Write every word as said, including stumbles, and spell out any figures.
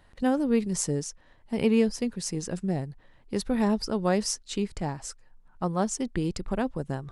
To know the weaknesses and idiosyncrasies of men is perhaps a wife's chief task, unless it be to put up with them.